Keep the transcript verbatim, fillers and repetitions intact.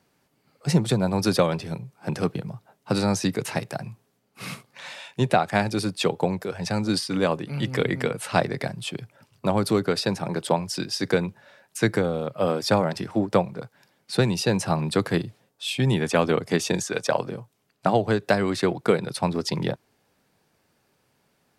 而且你不觉得男同志交友软体很很特别吗？它就像是一个菜单，你打开它就是九宫格，很像日式料理一个一个菜的感觉，嗯嗯，然后会做一个现场一个装置是跟这个呃交友软体互动的，所以你现场你就可以虚拟的交流，也可以现实的交流。然后我会带入一些我个人的创作经验。